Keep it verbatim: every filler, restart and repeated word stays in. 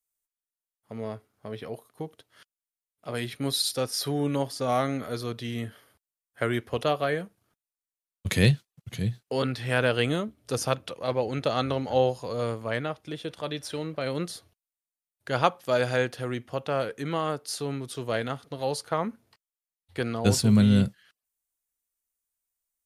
Haben wir, habe ich auch geguckt. Aber ich muss dazu noch sagen, also die Harry Potter-Reihe. Okay, okay. Und Herr der Ringe. Das hat aber unter anderem auch äh, weihnachtliche Traditionen bei uns gehabt, weil halt Harry Potter immer zum, zu Weihnachten rauskam. Genau. Das wäre meine,